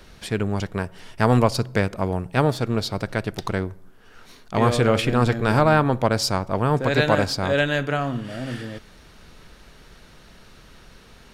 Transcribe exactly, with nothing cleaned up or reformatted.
Přijde domů a řekne, já mám dvacet pět a on, já mám sedmdesát, tak já tě pokryju. A on si další den řekne, hele, já mám padesát a on já mám taky padesát. René Brown, ne?